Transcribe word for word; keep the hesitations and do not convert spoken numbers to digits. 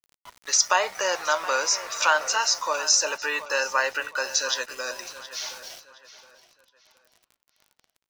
Despite their numbers, Francescois celebrate their vibrant culture regularly.